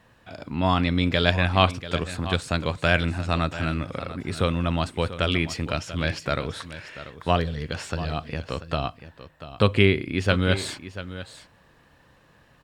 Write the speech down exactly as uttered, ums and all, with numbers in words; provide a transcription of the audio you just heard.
maan ja minkä lehden haastattelussa, mutta jossain kohtaa Erlinghän sanoi, että hänen isoin unelma olisi voittaa Leedsin kanssa mestaruus Valioliigassa. Ja, ja tota, toki isä myös